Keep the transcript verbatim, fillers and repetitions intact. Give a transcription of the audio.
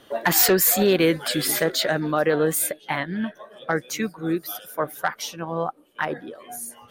Associated to such a modulus M are two groups for fractional ideals.